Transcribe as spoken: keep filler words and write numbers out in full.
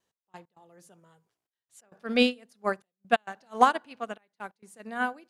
five dollars a month. So for me, it's worth it. But a lot of people that I talked to said, no, we